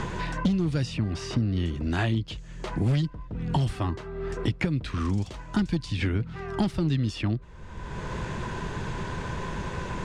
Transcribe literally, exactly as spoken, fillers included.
Innovation signée Nike, oui, enfin. Et comme toujours, un petit jeu en fin d'émission.